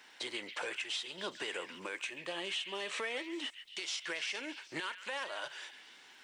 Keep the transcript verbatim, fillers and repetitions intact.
Did in purchasing a bit of merchandise, my friend? Discretion, not valor.